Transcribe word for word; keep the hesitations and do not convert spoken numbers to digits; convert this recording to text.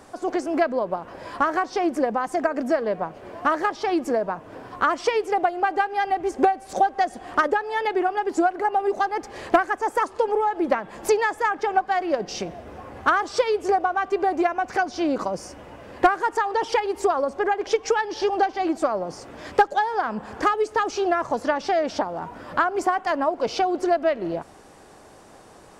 პასუხისმგებლობა აღარ შეიძლება ასე გაგრძელება. აღარ შეიძლება. არ შეიძლება იმ ადამიანების ბედს წყვეტეს ადამიანები, რომლებიც ვერ გამოვიყვანეთ რაღაცა სასტუმროებიდან წინასაარჩევნო პერიოდში. არ შეიძლება მათი ბედი ამათ ხელში იყოს. რაღაცა უნდა შეიცვალოს, პირველ რიგში ჩვენში უნდა შეიცვალოს და ყველამ თავის თავში ნახოს რა შეეშალა. ამის ატანა უკვე შეუძლებელია.